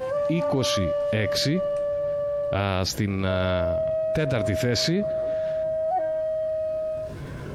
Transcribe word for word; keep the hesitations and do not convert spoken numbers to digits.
είκοσι έξι. Α, στην α, τέταρτη θέση